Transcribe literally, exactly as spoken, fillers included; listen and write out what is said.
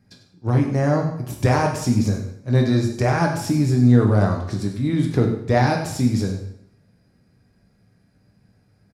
right now, it's dad season. And it is dad season year round. Because if you use code dad season,